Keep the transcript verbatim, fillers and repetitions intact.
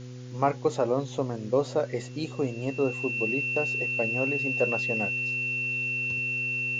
Marcos Alonso Mendoza es hijo y nieto de futbolistas españoles internacionales.